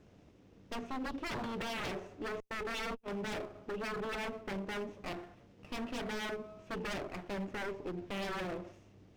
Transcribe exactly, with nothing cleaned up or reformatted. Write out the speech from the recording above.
The syndicate leader was yesterday handed behavioural sentence of contraband cigarette offences in four years.